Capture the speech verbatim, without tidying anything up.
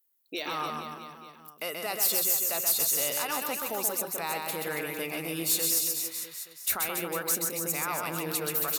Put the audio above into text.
Yeah. Um, yeah, yeah, yeah. It, that's just that's just it. I don't think Cole's like a bad kid or anything. I think he's just trying to work some things out, and he was really frustrated